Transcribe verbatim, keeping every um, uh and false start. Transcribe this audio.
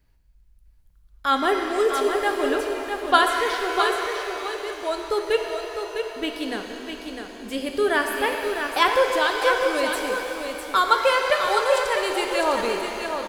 আমার মূল চিন্তা হলো বাসটা সময় গন্তব্যে গন্তব্যে কিনা কিনা যেহেতু রাস্তায় এত যানজট রয়েছে, আমাকে একটা অনুষ্ঠানে যেতে হবে।